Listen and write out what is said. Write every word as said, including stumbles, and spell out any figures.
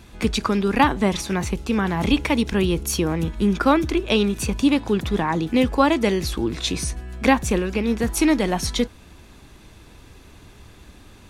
che ci condurrà verso una settimana ricca di proiezioni, incontri e iniziative culturali nel cuore del Sulcis, grazie all'organizzazione della società